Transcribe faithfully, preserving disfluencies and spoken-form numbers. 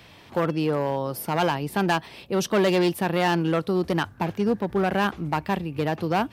akordio zabala izan da. Eusko Legebiltzarrean lortu dutena Partidu Popularra bakarrik geratu da.